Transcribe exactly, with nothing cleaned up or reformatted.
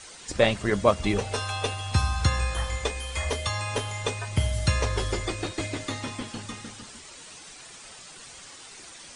bang for your buck deal.